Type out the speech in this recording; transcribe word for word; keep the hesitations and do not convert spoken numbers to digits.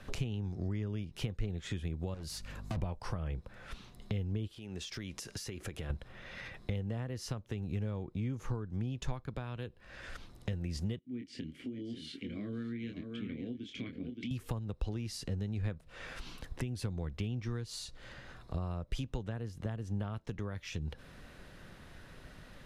came really, campaign, excuse me, was about crime and making the streets safe again. And that is something, you know, you've heard me talk about it, and these nitwits and fools in our area that, you know, always talk about defund the police, and then you have things are more dangerous. Uh, people, that is that is not the direction